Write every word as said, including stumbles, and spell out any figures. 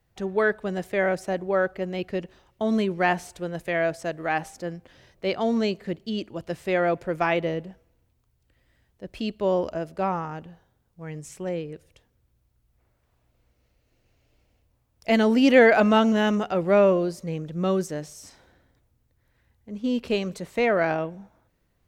to work when the Pharaoh said work, and they could only rest when the Pharaoh said rest, and they only could eat what the Pharaoh provided. The people of God were enslaved. And a leader among them arose named Moses, and he came to Pharaoh